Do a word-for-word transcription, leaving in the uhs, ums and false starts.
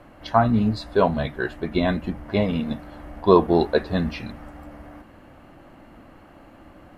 Chinese filmmakers began to gain global attention.